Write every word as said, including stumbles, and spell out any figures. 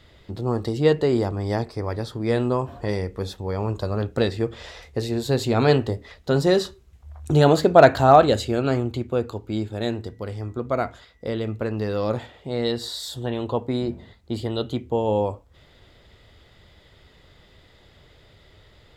ciento noventa y siete y a medida que vaya subiendo eh, pues voy aumentando el precio y así sucesivamente. Entonces digamos que para cada variación hay un tipo de copy diferente. Por ejemplo, para el emprendedor es sería un copy diciendo tipo